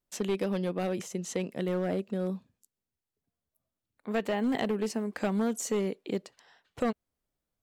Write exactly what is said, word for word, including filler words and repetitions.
så ligger hun jo bare i sin seng og laver ikke noget. Hvordan er du ligesom kommet til et punkt,